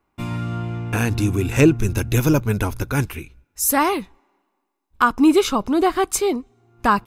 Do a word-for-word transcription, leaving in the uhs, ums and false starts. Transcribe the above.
And he will help in the development of the country. Sir, আপনি যে স্বপ্ন দেখাচ্ছেন তা